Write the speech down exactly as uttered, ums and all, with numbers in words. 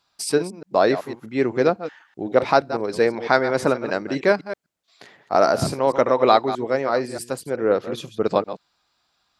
السن ضعيف وكبير وكده، وجاب حد زي محامي مثلا من امريكا على اساس ان هو كان راجل عجوز وغني وعايز يستثمر فلوسه في بريطانيا.